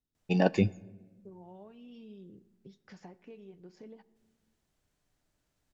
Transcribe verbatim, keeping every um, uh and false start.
Imagínate. No, y, y cosa queriéndose